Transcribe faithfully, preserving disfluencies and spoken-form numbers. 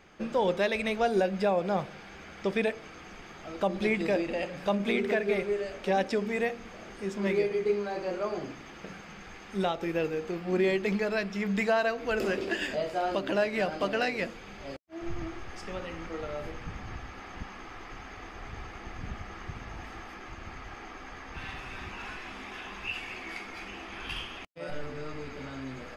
तो होता है, लेकिन एक बार लग जाओ ना तो फिर कंप्लीट कर कंप्लीट करके क्या चुप ही रहे इसमें एडिटिंग मैं कर रहा हूँ। ला तो इधर से तू पूरी एडिटिंग कर रहा है, जीप दिखा रहा है ऊपर से, पकड़ा गया पकड़ा गया। इसके बाद इंट्रो लगा दो।